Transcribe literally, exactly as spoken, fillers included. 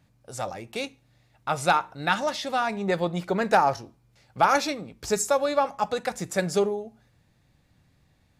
za lajky a za nahlašování nevhodných komentářů. Vážení, představuji vám aplikaci Cenzorů,